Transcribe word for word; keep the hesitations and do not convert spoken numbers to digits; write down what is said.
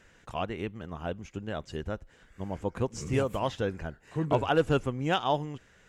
gerade eben in einer halben Stunde erzählt hat, nochmal verkürzt hier darstellen kann. Kunde. Auf alle Fälle von mir auch ein